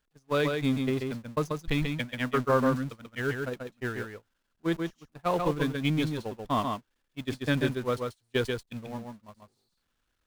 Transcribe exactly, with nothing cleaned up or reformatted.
His leg being encased in pleasant pink and amber garments of an airtight material, which, with the help of an ingenious little pump, he distended to us just enormous muscles.